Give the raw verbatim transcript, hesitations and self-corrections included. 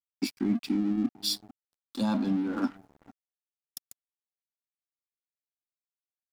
straight to dab in your